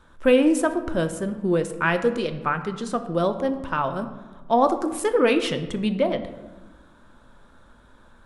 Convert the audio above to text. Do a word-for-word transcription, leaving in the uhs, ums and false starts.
Praise of a person who has either the advantages of wealth and power or the consideration to be dead.